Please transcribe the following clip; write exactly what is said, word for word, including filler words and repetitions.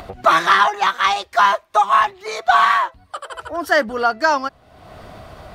Pakaw na kay kanto ka, di ba? Unsay bulaga nga